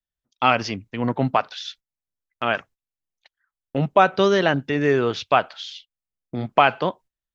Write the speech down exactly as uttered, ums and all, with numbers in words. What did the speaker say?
A ver, sí, tengo uno con patos. A ver, un pato delante de dos patos. Un pato